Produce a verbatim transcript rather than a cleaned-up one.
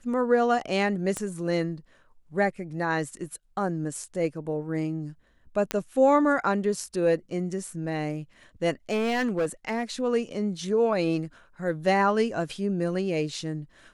Marilla and Missus Lynde recognized its unmistakable ring, but the former understood in dismay that Anne was actually enjoying her valley of humiliation